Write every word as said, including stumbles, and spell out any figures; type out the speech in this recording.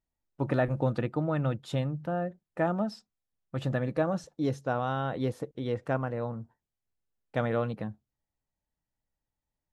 porque la encontré como en ochenta camas, ochenta mil camas, y estaba, y es, y es camaleón, camelónica.